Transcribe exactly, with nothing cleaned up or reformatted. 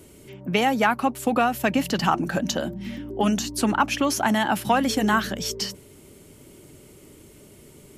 wer Jakob Fugger vergiftet haben könnte. Und zum Abschluss eine erfreuliche Nachricht.